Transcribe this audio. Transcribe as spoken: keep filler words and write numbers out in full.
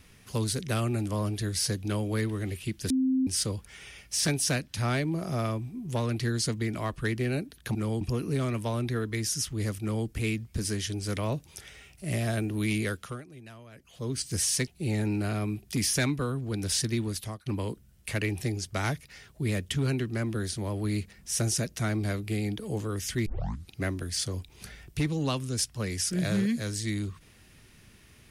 close it down, and volunteers said, no way, we're going to keep this. So since that time, uh, volunteers have been operating it completely on a voluntary basis. We have no paid positions at all. And we are currently now at close to six. In um, December, when the city was talking about cutting things back, we had two hundred members, while we, since that time, have gained over three members. So people love this place, mm-hmm. as, as you